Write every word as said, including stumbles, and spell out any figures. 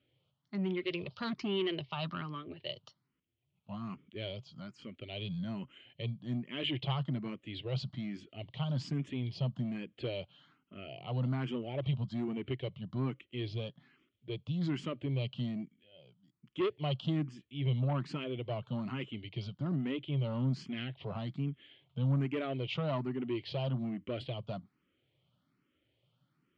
And then you're getting the protein and the fiber along with it. Wow. Yeah, that's that's something I didn't know. And and as you're talking about these recipes, I'm kind of sensing something that uh, uh, I would imagine a lot of people do when they pick up your book is that that these are something that can uh, get my kids even more excited about going hiking, because if they're making their own snack for hiking, then when they get out on the trail, they're going to be excited when we bust out that